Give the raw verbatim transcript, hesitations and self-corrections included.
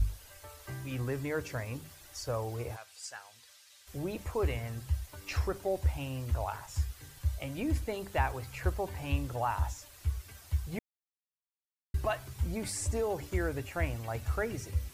We live near a train, so we have sound. We put in triple pane glass. And you think that with triple pane glass, you, but you still hear the train like crazy.